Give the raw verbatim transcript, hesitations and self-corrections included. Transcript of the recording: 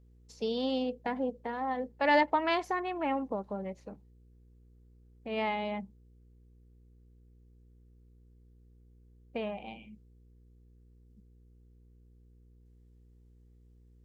Sí, tal y tal. Pero después me desanimé un poco de eso. Eh, eh,